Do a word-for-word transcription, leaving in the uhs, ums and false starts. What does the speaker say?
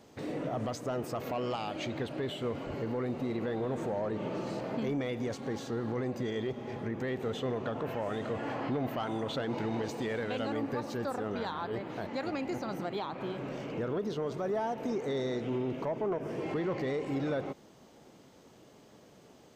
abbastanza fallaci che spesso e volentieri vengono fuori mm. e i media spesso e volentieri, ripeto, sono cacofonico, non fanno sempre un mestiere vengono veramente un po' eccezionale. Ecco. Gli argomenti sono svariati. Gli argomenti sono svariati e mh, coprono quello che è il